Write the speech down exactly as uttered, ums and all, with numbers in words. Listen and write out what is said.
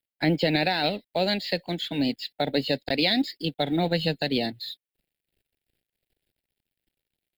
En general, poden ser consumits per vegetarians i per no vegetarians.